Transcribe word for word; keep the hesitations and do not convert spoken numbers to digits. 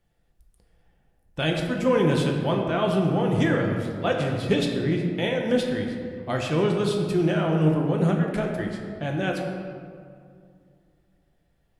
Thanks for joining us at one thousand one Heroes, Legends, Histories, and Mysteries. Our show is listened to now in over one hundred countries, and that's